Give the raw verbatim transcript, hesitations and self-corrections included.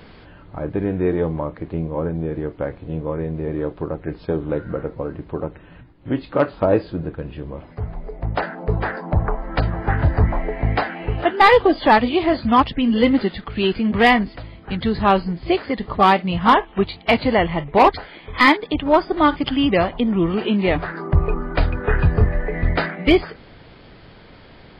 either in the area of marketing or in the area of packaging or in the area of product itself, like better quality product, which cuts ice with the consumer. But Marico's strategy has not been limited to creating brands. In two thousand six, it acquired Nihar, which H L L had bought, and it was the market leader in rural India. This